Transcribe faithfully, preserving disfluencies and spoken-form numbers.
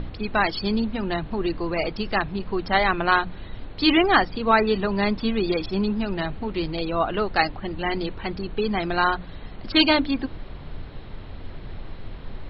ပြည်ပရင်းနှီးမြှုပ်နှံမှုတွေကိုပဲအဓိကမှီခိုကြရမလားပြည်တွင်းကစီးပွားရေးလုပ်ငန်းကြီးတွေရဲ့ရင်းနှီးမြှုပ်နှံမှုတွေနဲ့ရောအလို့အကိုင်ခွင့်လန်းတွေဖန်တီးပေးနိုင်မလားအခြေခံပြည်သူ